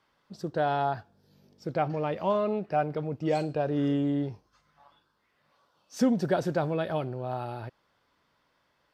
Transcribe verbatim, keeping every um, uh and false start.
sudah sudah mulai on, dan kemudian dari Zoom juga sudah mulai on. Wah.